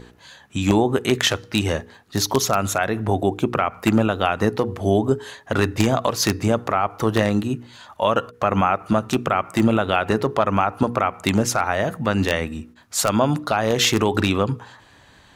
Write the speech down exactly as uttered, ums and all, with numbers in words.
योग एक शक्ति है जिसको सांसारिक भोगों की प्राप्ति में लगा दे तो भोग रिद्धियां और सिद्धियां प्राप्त हो जाएंगी, और परमात्मा की प्राप्ति में लगा दे तो परमात्मा प्राप्ति में सहायक बन जाएगी। समम काय शिरोग्रीवम